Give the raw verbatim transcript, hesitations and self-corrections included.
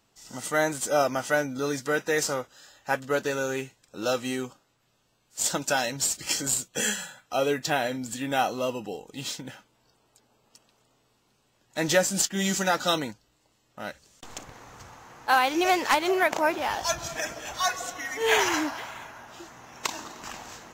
My friend's, uh, my friend Lily's birthday, so happy birthday, Lily. I love you. Sometimes, because other times you're not lovable, you know. And Justin, screw you for not coming. All right. Oh, I didn't even, I didn't record yet. I'm, I'm just kidding.